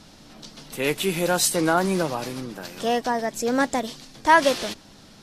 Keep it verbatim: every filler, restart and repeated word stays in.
敵減らして何が悪いんだよ。警戒が強まったりターゲットに